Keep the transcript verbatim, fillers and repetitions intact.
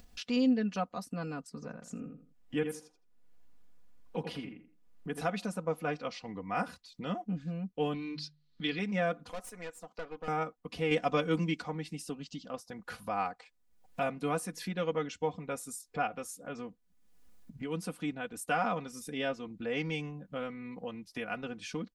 stehenden Job auseinanderzusetzen. Jetzt, okay, jetzt habe ich das aber vielleicht auch schon gemacht, ne? Mhm. Und wir reden ja trotzdem jetzt noch darüber, okay, aber irgendwie komme ich nicht so richtig aus dem Quark. Ähm, du hast jetzt viel darüber gesprochen, dass es, klar, dass also die Unzufriedenheit ist da und es ist eher so ein Blaming ähm, und den anderen die Schuld